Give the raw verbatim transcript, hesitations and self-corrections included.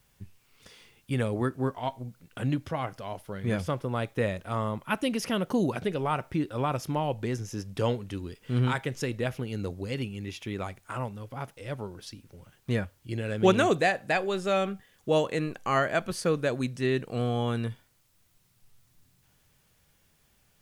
you know, we're we're all, a new product offering yeah. or something like that. Um, I think it's kind of cool. I think a lot of pe- a lot of small businesses don't do it. Mm-hmm. I can say definitely in the wedding industry, like I don't know if I've ever received one. Yeah, you know what I mean. Well, no, that that was um. Well, in our episode that we did on,